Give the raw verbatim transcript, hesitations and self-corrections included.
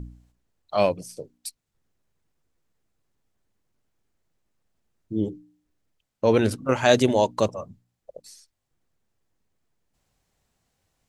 اه بالظبط. مم. هو بالنسبة له الحياة دي مؤقتة. بس.